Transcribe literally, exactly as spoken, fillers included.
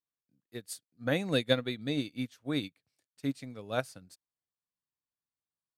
it's mainly going to be me each week teaching the lessons.